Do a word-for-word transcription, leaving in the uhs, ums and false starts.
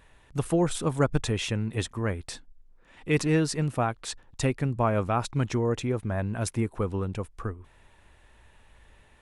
The force of repetition is great. It is, in fact, taken by a vast majority of men as the equivalent of proof.